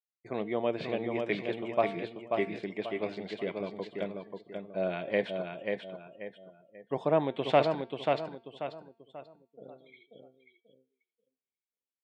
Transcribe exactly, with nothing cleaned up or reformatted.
Είχαν δύο ομάδες είχαν δύο τελικές προσπάθειες και οι δύο τελικές προσπάθειες είναι και αυτά που έκαναν εύστο. Προχωράμε το Σάστρε.